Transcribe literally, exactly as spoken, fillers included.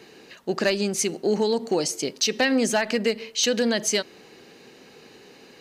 українців у Голокості, чи певні закиди щодо національної